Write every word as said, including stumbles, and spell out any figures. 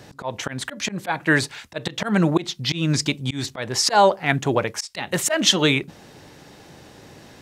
called transcription factors that determine which genes get used by the cell and to what extent. Essentially,